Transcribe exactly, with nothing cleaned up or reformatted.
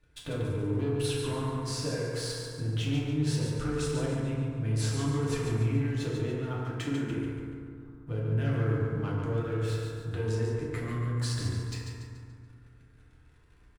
Whips from sex, the genius and purse lightning may slumber through years of inopportunity, but never, my brothers, does it become extinct.